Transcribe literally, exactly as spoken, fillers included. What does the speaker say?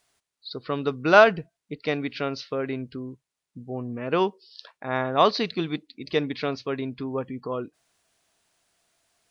So from the blood it can be transferred into bone marrow, and also it will be it can be transferred into what we call